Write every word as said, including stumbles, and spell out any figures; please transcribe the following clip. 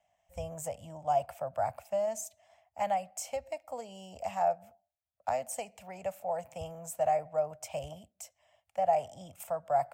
things that you like for breakfast. And I typically have, I'd say three to four things that I rotate that I eat for breakfast.